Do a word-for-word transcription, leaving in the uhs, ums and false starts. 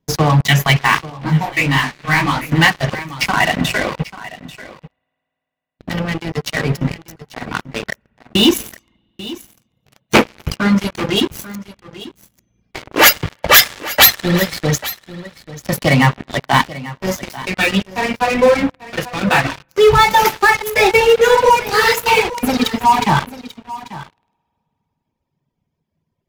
soil just like that. I'm hoping that grandma's method is tried and true. Tried and true. And I'm going to do the cherry tomatoes, which are my favorite. Yeast, yeast, turns into leaves, turns into leaves. Delicious, delicious. Just getting up like that, getting up like that. If I need to find funny board, just going by. We want those plastic, baby, no more plastic. Is it your water? Is it your water?